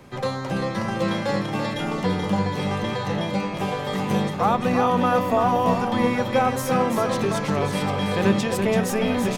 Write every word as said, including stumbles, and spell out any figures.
It's probably all my fault that we have got so much distrust, and it just can't seem to